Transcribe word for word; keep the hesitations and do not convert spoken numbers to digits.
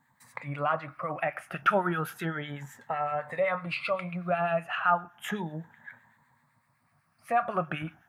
the Logic Pro X tutorial series. Uh, today I'm going to be showing you guys how to sample a beat